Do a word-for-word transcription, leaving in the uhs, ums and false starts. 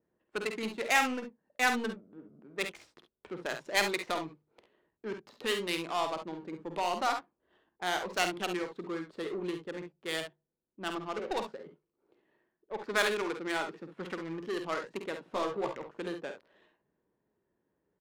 För det finns ju en, en växtprocess, en liksom uttöjning av att någonting får bada. Eh, och sen kan det ju också gå ut sig olika mycket när man har det på sig. Också väldigt roligt om jag liksom första gången i mitt liv har stickat för hårt och för lite.